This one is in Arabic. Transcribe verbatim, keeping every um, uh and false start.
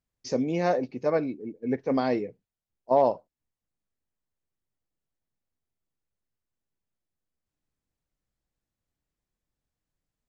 بيسميها الكتابه ال- ال- الاجتماعيه. اه.